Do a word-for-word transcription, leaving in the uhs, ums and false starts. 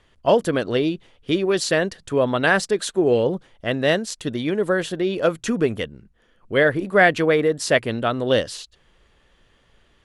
Ultimately, he was sent to a monastic school and thence to the University of Tübingen, where he graduated second on the list.